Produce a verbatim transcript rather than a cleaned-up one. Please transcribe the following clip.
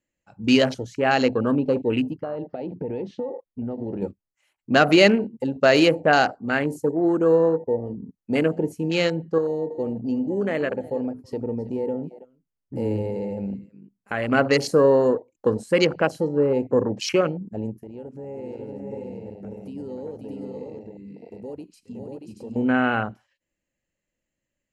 vida social, económica y política del país, pero eso no ocurrió. Más bien, el país está más inseguro, con menos crecimiento, con ninguna de las reformas que se prometieron. Eh, además de eso, con serios casos de corrupción al interior de, de, del partido de, de Boric y Boric con una